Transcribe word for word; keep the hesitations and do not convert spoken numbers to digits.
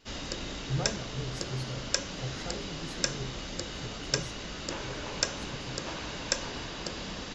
Mein Name ist Gustav. Wahrscheinlich ein bisschen so.